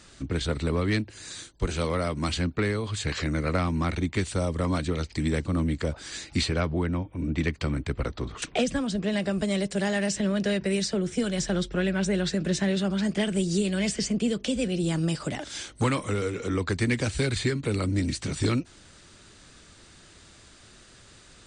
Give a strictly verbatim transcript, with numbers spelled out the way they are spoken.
empresas le va bien, pues habrá más empleo, se generará más riqueza, habrá mayor actividad económica y será bueno directamente para todos. Estamos en plena campaña electoral, ahora es el momento de pedir soluciones a los problemas de los empresarios. Vamos a entrar de lleno en este sentido. ¿Qué deberían mejorar? Bueno, eh, lo que tiene que hacer siempre la administración